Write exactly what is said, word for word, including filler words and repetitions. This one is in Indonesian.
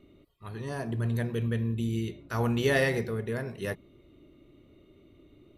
Maksudnya dibandingkan band-band di tahun dia ya gitu, dia kan ya